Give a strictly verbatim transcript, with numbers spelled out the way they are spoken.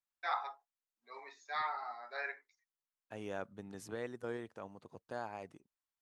ساعة حتى، اللي هو مش ساعة direct. هي بالنسبة لي direct أو متقطعة عادي.